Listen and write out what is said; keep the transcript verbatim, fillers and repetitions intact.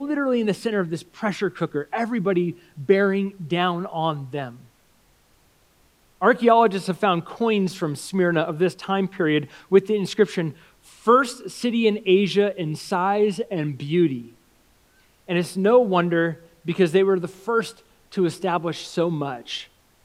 literally in the center of this pressure cooker, everybody bearing down on them. Archaeologists have found coins from Smyrna of this time period with the inscription, "First city in Asia in size and beauty." And it's no wonder because they were the first to establish so much